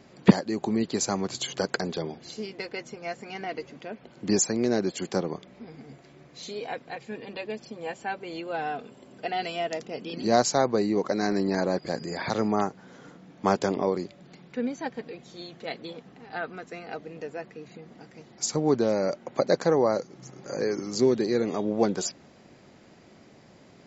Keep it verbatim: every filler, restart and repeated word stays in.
fyaɗe kuma yake sa mata cutar kanjamau. Shi dagacin ya san yana da cutar? Bai san yana da cutar ba. Shi a fim ɗin dagacin ya saba yi wa ƙananan yara fyaɗe ne? Ya saba yi wa ƙananan yara fyaɗe har ma matan aure. To me yasa ka ɗauki fyaɗe a matsayin abin da za ka yi fim a kai? Saboda faɗakarwa zo da irin abubuwan da